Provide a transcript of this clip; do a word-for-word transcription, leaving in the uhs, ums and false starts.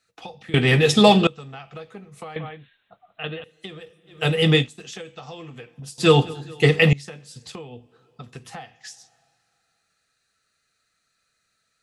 popularly, and it's longer than that, but I couldn't find an, an image that showed the whole of it and still gave any sense at all of the text.